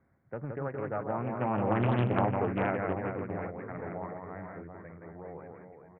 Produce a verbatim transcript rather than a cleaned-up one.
Doesn't feel like it was that long ago, and when we can also, yeah, because it's like kind of a long time for these things to roll in.